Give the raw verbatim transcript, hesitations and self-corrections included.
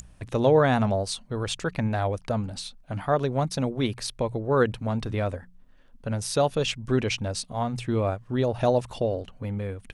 Like the lower animals, we were stricken now with dumbness, and hardly once in a week spoke a word one to the other. But in selfish brutishness on through a real hell of cold we moved.